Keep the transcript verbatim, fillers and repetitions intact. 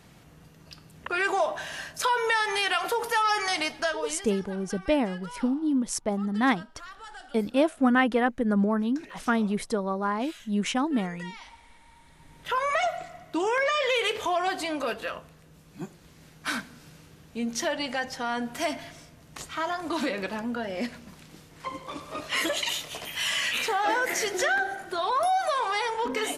Stable is a bear with whom you must spend the night. And if, when I get up in the morning, I find you still alive, you shall marry me. 정말 놀랄 일이 벌어진 거죠. 윤철이가 저한테 사랑 고백을 한 거예요. 저 진짜 너무너무 행복했어요.